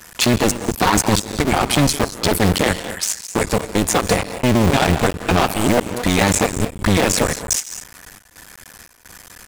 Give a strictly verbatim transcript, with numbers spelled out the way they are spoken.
cheapest, fastest shipping options for different carriers, with rates up to eighty-nine percent off U P S and U P S rates.